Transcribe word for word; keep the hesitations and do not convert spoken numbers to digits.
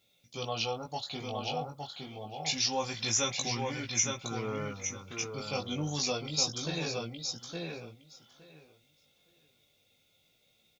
Tu peux nager à n'importe quel moment, n'importe quel moment. Tu joues avec des inconnus, des inconnus. Tu peux, tu peux faire de nouveaux amis, c'est très, amis, c'est très.